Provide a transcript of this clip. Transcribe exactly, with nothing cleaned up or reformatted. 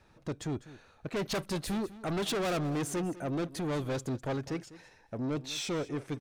Chapter two. Okay, chapter two. I'm not sure what I'm missing. I'm not too well versed in politics. I'm not sure if it's